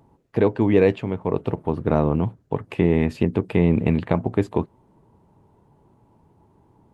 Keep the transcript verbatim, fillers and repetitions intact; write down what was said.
creo que hubiera hecho mejor otro posgrado, ¿no? Porque siento que en, en el campo que escogí